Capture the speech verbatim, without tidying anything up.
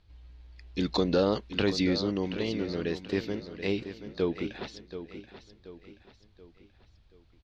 El condado recibe su nombre en honor a Stephen A. Douglas.